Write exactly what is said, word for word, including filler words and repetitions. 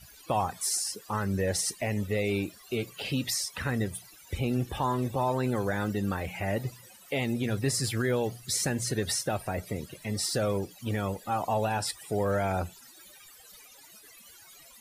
thoughts on this, and they it keeps kind of ping pong balling around in my head. And, you know, this is real sensitive stuff, I think. And so, you know, I'll, I'll ask for, uh,